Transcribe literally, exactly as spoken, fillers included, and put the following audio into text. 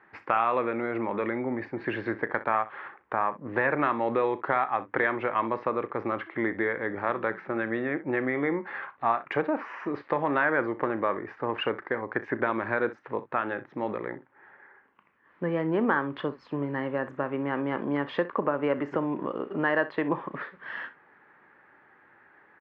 stále venuješ modelingu. Myslím si, že si taká tá, tá verná modelka a priam, že ambasádorka značky Lydia Egghardt, ak sa nemýlim. A čo ťa z toho najviac úplne baví, z toho všetkého, keď si dáme herectvo, tanec, modeling? No ja nemám, čo mi najviac baví. Mňa, mňa, mňa všetko baví, aby som najradšej... Mo-